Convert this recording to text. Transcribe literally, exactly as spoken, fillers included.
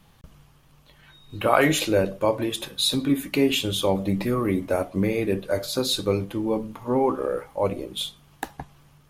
Dirichlet published simplifications of the theory that made it accessible to a broader audience.